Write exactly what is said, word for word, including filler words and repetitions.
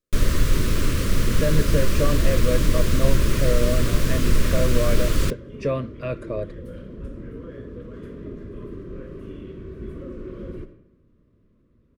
Senator John Edwards of North Carolina and his co-writer John Urquhart.